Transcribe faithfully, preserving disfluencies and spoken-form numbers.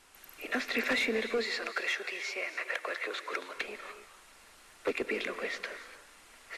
I nostri fasci nervosi sono cresciuti insieme per qualche oscuro motivo. Puoi capirlo questo?